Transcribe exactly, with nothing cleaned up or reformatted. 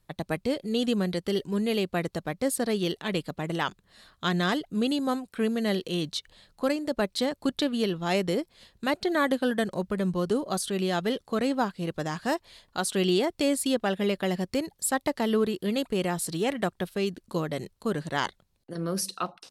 காட்டப்பட்டு நீதிமன்றத்தில் முன்னிலைப்படுத்தப்பட்டு சிறையில் அடைக்கப்படலாம். ஆனால் மினிமம் கிரிமினல் ஏஜ் குறைந்தபட்ச குற்றவியல் வயது மற்ற நாடுகளுடன் ஒப்பிடும்போது ஆஸ்திரேலியாவில் குறைவாக இருப்பதாக ஆஸ்திரேலிய தேசிய பல்கலைக்கழகத்தின் சட்டக்கல்லூரி இணை பேராசிரியர் டாக்டர் ஃபெய்த் கோர்டன் கூறுகிறார். The most